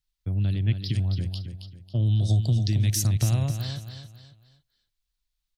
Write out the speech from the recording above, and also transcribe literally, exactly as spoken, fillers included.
On a les mecs qui vont avec. On me rencontre des mecs sympas.